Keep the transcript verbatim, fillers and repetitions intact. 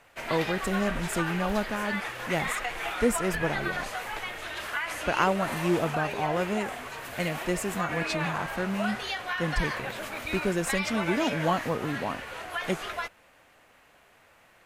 over to him and say, you know what, God, yes, this is what I want, but I want you above all of it. And if this is not what you have for me, then take it. Because essentially we don't want what we want. If